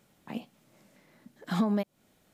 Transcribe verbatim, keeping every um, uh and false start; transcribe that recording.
Oh man.